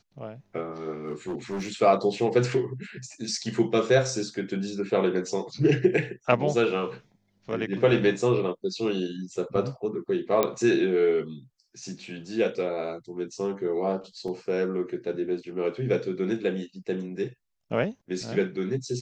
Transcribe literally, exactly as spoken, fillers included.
Ouais. Euh, faut, faut juste faire attention. En fait, faut, ce qu'il faut pas faire, c'est ce que te disent de faire les médecins. Ah C'est pour bon? ça, j'ai un- Faut aller des fois, les écouter. médecins, j'ai l'impression, ils, ils savent pas Mhm. trop de quoi ils parlent. Tu sais, euh, si tu dis à, ta, à ton médecin que ouais, tu te sens faible, que tu as des baisses d'humeur et tout, il va te donner de la mi- vitamine D. Ouais, Mais ce qu'il ouais. va te donner, tu sais,